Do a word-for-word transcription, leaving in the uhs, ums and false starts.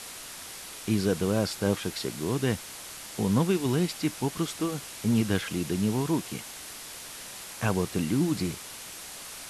И за два оставшихся года у новой власти попросту не дошли до него руки. А вот люди...